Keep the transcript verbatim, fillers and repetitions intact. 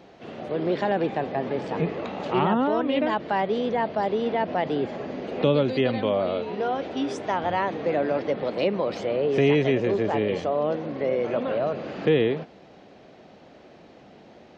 Pues mi hija la vicealcaldesa. Y ah, la ponen mira. a parir, a parir, a parir. Todo el tiempo. Los Instagram, pero los de Podemos, ¿eh? Sí, sí, sí, sí, sí. Que son de lo peor. Sí.